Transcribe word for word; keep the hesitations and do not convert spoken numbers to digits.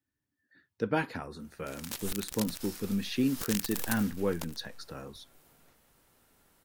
The Backhausen firm was responsible for the machine-printed and woven textiles.